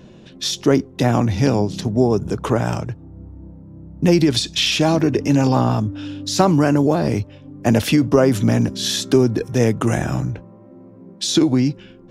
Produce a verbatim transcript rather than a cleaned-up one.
straight downhill toward the crowd. Natives shouted in alarm, some ran away, and a few brave men stood their ground. Suwi,